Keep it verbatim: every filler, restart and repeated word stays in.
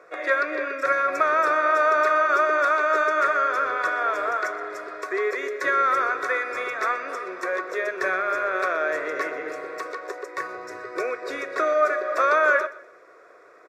चंद्रमा तेरी चांदनी अंग जलाए ऊंची तोर